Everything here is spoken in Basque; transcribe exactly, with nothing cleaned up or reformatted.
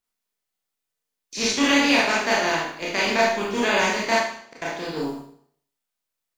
Txistulari aparta da eta hainbat kultura lanetan parte hartu du.